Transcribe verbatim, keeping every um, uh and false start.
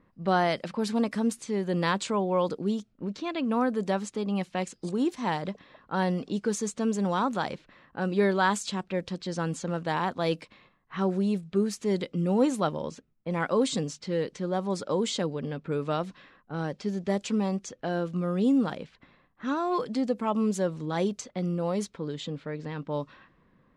But, of course, when it comes to the natural world, we, we can't ignore the devastating effects we've had on ecosystems and wildlife. Um, your last chapter touches on some of that, like how we've boosted noise levels in our oceans to, to levels OSHA wouldn't approve of, uh, to the detriment of marine life. How do the problems of light and noise pollution, for example,